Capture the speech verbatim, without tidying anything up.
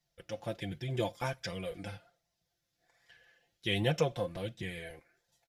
cho khoa tiền tiếng giọt cá trở lợn ta chị nhớ trong thằng đó chị